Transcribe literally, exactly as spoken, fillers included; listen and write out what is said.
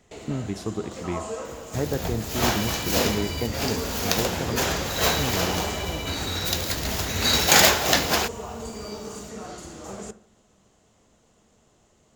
إمم. بصدق كبير. هيدا كان في بالنسبة لإلي كان حلم، هدول شغلات بتحسّسني يعني.